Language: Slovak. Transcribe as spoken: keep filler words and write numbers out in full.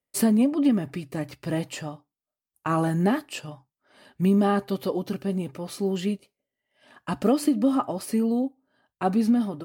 sa nebudeme pýtať prečo, ale na čo mi má toto utrpenie poslúžiť a prosiť Boha o silu, aby sme ho